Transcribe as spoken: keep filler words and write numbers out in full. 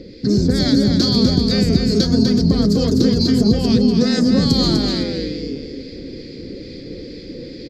ten, nine, eight, seven, six, five, four, three, two, one, red line.